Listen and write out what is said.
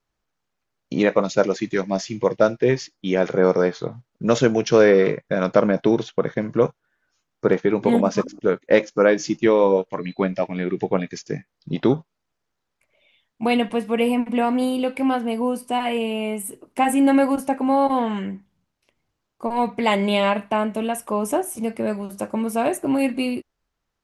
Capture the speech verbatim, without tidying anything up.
ir a conocer los sitios más importantes y alrededor de eso. No soy mucho de, de anotarme a tours, por ejemplo. Prefiero un poco más Ujú. explo- explorar el sitio por mi cuenta o con el grupo con el que esté. ¿Y tú? Bueno, pues por ejemplo, a mí lo que más me gusta es, casi no me gusta como, como planear tanto las cosas, sino que me gusta, como sabes, como ir